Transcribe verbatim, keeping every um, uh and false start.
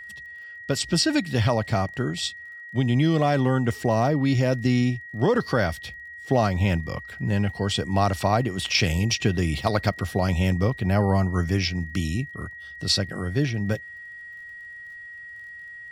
But specific to helicopters, when you and I learned to fly, we had the Rotorcraft Flying Handbook. And then, of course, it modified. It was changed to the Helicopter Flying Handbook. And now we're on revision B, or the second revision. But